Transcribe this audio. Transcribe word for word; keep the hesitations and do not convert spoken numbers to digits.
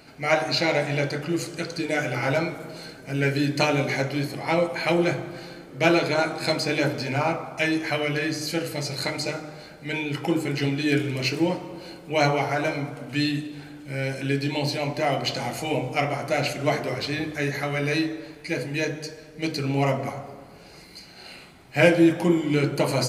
مع الإشارة إلى تكلفة اقتناء العلم الذي طال الحديث حوله بلغ خمسة آلاف دينار، أي حوالي صفر فاصلة خمسة من الكلفة الجملية للمشروع، وهو علم ب لي ديمونسيون تاعو باش تعرفوهم أربعطاش في الواحد وعشرين، أي حوالي ثلاثمائة متر مربع. هذه كل التفاصيل.